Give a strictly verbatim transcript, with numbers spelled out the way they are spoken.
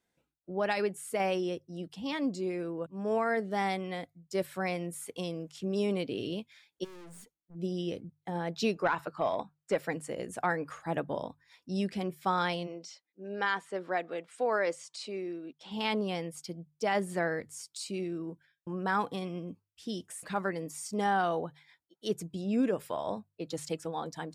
What I would say you can do more than difference in community is the uh, geographical differences are incredible. You can find massive redwood forests to canyons to deserts to mountain peaks covered in snow. It's beautiful. It just takes a long time